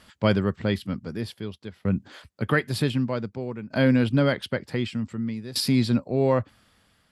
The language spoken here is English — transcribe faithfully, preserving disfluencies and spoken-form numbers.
by the replacement, but this feels different. A great decision by the board and owners. No expectation from me this season or